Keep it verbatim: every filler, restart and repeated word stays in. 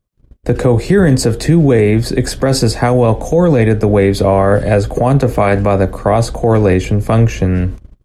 The coherence of two waves expresses how well correlated the waves are as quantified by the cross-correlation function.